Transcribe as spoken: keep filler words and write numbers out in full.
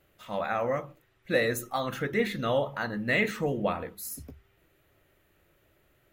however, plays on traditional and natural values.